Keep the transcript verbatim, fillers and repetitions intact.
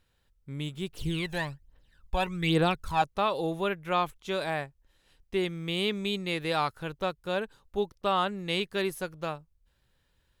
मिगी खेद ऐ, पर मेरा खाता ओवरड्राफ्ट च ऐ, ते में म्हीने दे आखर तक्कर भुगतान नेईं करी सकदा।